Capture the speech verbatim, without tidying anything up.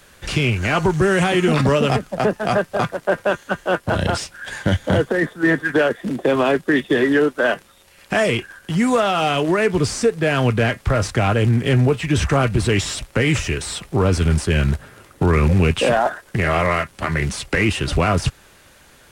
King. Albert Berry, how you doing, brother? Nice. uh, thanks for the introduction, Tim. I appreciate it. You're the best. Hey, you uh, were able to sit down with Dak Prescott in, in what you described as a spacious residence inn room, which, yeah. you know, I don't. I mean, spacious. Wow, it's